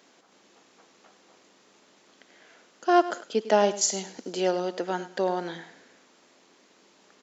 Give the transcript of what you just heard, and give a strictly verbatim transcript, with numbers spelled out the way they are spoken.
как китайцы делают вонтоны